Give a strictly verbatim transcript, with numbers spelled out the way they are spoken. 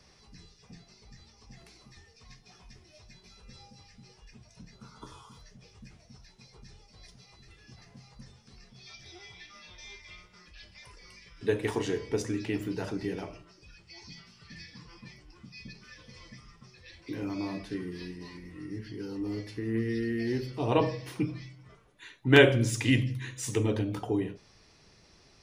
بدا كيخرج عباس اللي كاين في الداخل ديالها. يا لطيف يا لطيف، اهرب. مات مسكين، صدمه كانت قويه.